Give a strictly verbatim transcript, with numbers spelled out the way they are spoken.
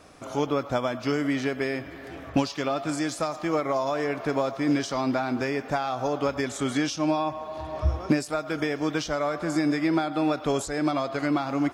خود و توجه ویژه به مشکلات زیرساختی و راه‌های ارتباطی نشان دهنده تعهد و دلسوزی شما نسبت به بهبود شرایط زندگی مردم و توسعه مناطق محروم